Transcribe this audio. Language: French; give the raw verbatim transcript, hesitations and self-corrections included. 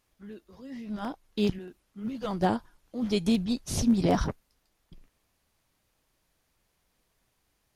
Le Ruvuma et le Luganda ont des débits similaires.